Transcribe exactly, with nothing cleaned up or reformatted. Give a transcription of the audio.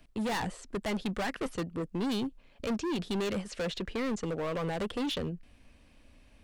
Yes, but then he breakfasted with me. Indeed, he made it his first appearance in the world on that occasion.